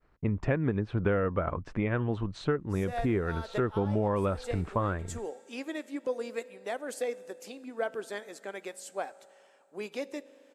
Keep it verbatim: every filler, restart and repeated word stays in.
In ten minutes or thereabouts, the animals would certainly said, appear in a uh, circle more or less confined. Tool. Even if you believe it, you never say that the team you represent is going to get swept. We get the